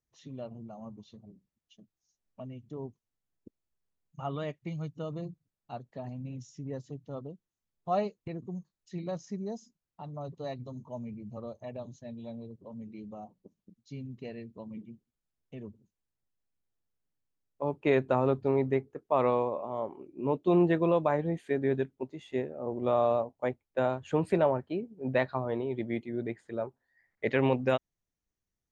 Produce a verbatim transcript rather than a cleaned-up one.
Thriller হইলে আমার বেশি ভালো লাগে। মানে একটু ভালো অ্যাক্টিং হইতে হবে আর কাহিনী সিরিয়াস হইতে হবে, হয় এরকম থ্রিলার সিরিয়াস আর নয়তো একদম কমেডি, ধরো অ্যাডাম স্যান্ডলারের কমেডি বা জিম ক্যারির কমেডি এরকম। ওকে, তাহলে তুমি দেখতে পারো আম, নতুন যেগুলো বাইর হয়েছে দুই হাজার পঁচিশে ওগুলা কয়েকটা শুনছিলাম আর কি, দেখা হয়নি, রিভিউ টিভিউ দেখছিলাম। এটার মধ্যে